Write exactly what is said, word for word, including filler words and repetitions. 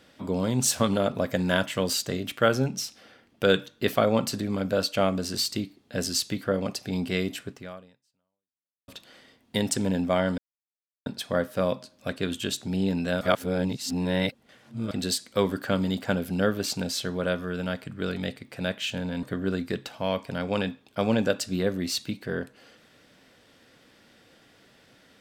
going, so I'm not like a natural stage presence. But if I want to do my best job as a st- as a speaker, I want to be engaged with the audience. Intimate environments where I felt like it was just me and them. I can just overcome any kind of nervousness or whatever, then I could really make a connection and a really good talk. And I wanted I wanted that to be every speaker.